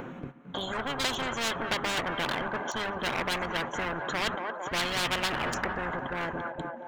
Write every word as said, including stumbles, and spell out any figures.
Die Jugendlichen sollten dabei unter Einbeziehung der Organisation Todt zwei Jahre lang ausgebildet werden.